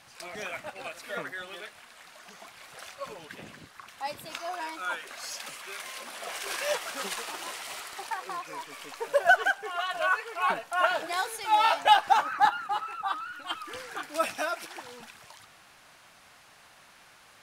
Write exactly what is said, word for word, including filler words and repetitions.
Oh, good. Hold on, square over here a little bit. Oh, okay. All right, say go, Ryan. All right. Nelson won. What happened?